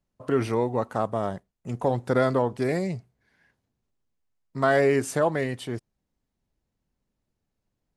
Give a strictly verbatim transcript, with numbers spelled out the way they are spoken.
próprio jogo acaba encontrando alguém, mas realmente